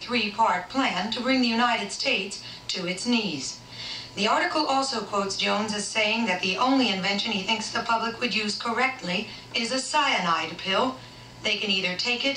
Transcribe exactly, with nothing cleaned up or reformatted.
three-part plan to bring the United States to its knees. The article also quotes Jones as saying that the only invention he thinks the public would use correctly is a cyanide pill. They can either take it